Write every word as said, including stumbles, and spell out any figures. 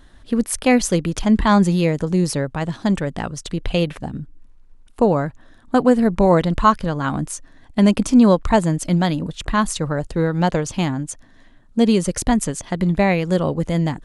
He would scarcely be ten pounds a year the loser by the hundred that was to be paid for them. For, what with her board and pocket allowance, and the continual presents in money which passed to her through her mother's hands, Lydia's expenses had been very little within that